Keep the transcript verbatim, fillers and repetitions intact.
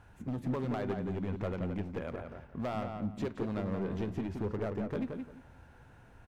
non si muove mai dalla libertà dall'Inghilterra, va, cerca un'agenzia di surrogati in California,